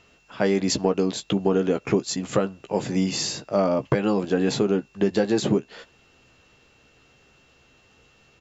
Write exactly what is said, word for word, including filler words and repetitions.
hire these models to model their clothes in front of this uh panel of judges so the the judges would